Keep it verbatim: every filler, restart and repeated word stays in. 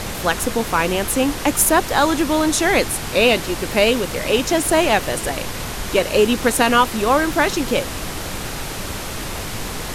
flexible financing, accept eligible insurance, and you can pay with your H S A F S A. Get eighty percent off your impression kit.